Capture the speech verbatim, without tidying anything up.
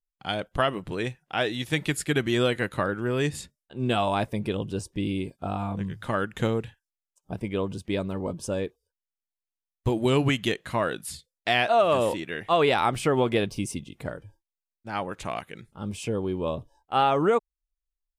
I probably. I you think it's gonna be like a card release? No, I think it'll just be um, like a card code. I think it'll just be on their website. But will we get cards at oh. the theater? Oh yeah, I'm sure we'll get a T C G card. Now we're talking. I'm sure we will. Uh, real